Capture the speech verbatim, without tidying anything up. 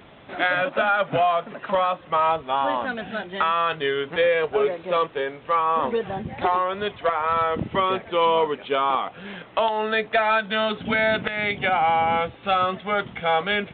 As I walked across my lawn, I knew there was okay, something wrong. Car in the drive, front door ajar. Only God knows where they are. Sounds were coming